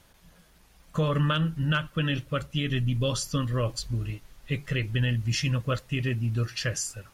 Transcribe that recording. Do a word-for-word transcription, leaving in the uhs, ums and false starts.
Corman nacque nel quartiere di Boston Roxbury e crebbe nel vicino quartiere di Dorchester.